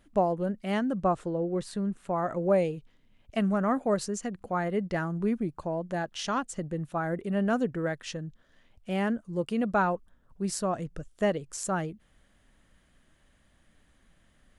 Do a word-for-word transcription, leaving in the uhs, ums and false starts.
Baldwin and the buffalo were soon far away, and when our horses had quieted down we recalled that shots had been fired in another direction, and, looking about, we saw a pathetic sight.